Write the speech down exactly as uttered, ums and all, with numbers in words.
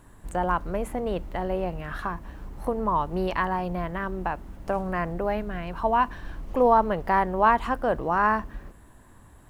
จะหลับไม่สนิทอะไรอย่างเงี้ยค่ะคุณหมอมีอะไรแนะนำแบบตรงนั้นด้วยไหมเพราะว่ากลัวเหมือนกันว่าถ้าเกิดว่า